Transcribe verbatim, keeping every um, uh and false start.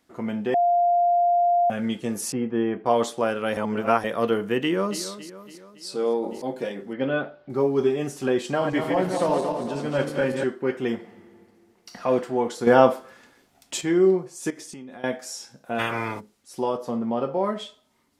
recommendation. Um, you can see the power supply that I have with my other videos. So, okay, we're gonna go with the installation now. Before I start, I'm just gonna explain to you quickly how it works. So you have two sixteen X um, slots on the motherboard,